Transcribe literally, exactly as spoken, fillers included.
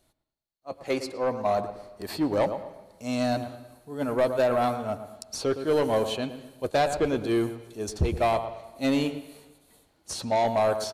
a paste or a mud, if you will, and we're going to rub that around in a circular motion. What that's going to do is take off any small marks